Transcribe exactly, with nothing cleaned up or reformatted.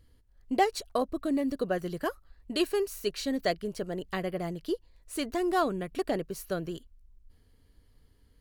Dutch ఒప్పుకున్నందుకు బదులుగా defence శిక్షను తగ్గించమని అడగడానికి సిద్ధంగా ఉన్నట్లు కనిపిస్తోంది.